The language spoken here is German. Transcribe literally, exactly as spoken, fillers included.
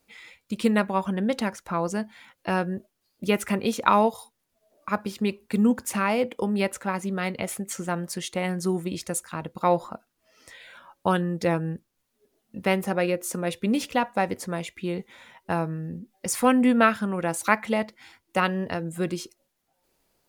die Kinder brauchen eine Mittagspause. Ähm, jetzt kann ich auch, habe ich mir genug Zeit, um jetzt quasi mein Essen zusammenzustellen, so wie ich das gerade brauche. Und ähm, wenn es aber jetzt zum Beispiel nicht klappt, weil wir zum Beispiel ähm, es Fondue machen oder das Raclette, dann ähm, würde ich